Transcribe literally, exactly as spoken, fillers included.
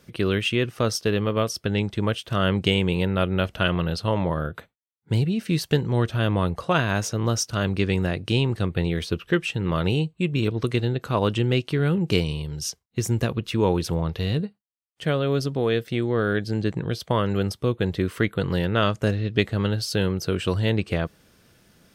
She had fussed at him about spending too much time gaming and not enough time on his homework. Maybe if you spent more time on class and less time giving that game company your subscription money, you'd be able to get into college and make your own games. Isn't that what you always wanted? Charlie was a boy of few words and didn't respond when spoken to frequently enough that it had become an assumed social handicap.